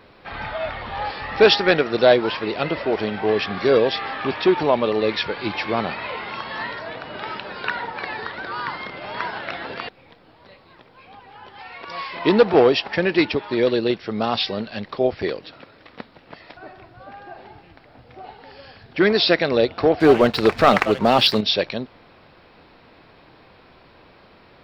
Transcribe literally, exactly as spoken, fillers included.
First event of the day was for the under fourteen boys and girls, with two kilometre legs for each runner. In the boys, Trinity took the early lead from Marcelin and Caulfield. During the second leg, Caulfield went to the front with Marcelin second.